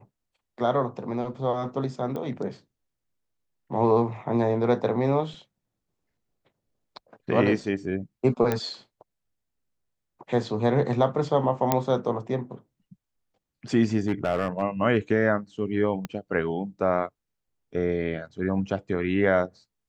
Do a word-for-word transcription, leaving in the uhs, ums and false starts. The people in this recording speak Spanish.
claro, los términos pues, se van actualizando y pues vamos añadiéndole términos Sí, actuales. sí, sí. Y pues Jesús es es la persona más famosa de todos los tiempos. Sí, sí, sí, claro, hermano, ¿no? Y es que han surgido muchas preguntas, eh, han surgido muchas teorías.